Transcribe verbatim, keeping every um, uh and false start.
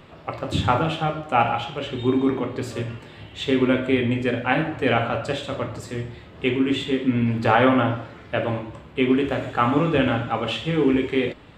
অর্থাৎ সাদা সাপ তার আশেপাশে গুড়গুড় করতেছে, সেগুলোকে নিজের আয়ত্তে রাখার চেষ্টা করতেছে, এগুলি সে যায়ও না এবং এগুলি তাকে কামড়ও দেয় না, আবার সে ওগুলিকে